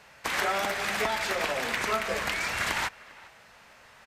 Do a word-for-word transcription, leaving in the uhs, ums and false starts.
John Gacho, trumpet.